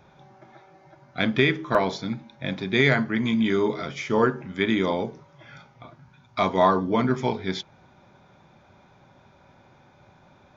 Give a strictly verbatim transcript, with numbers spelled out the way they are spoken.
I'm Dave Carlson, and today I'm bringing you a short video of our wonderful history.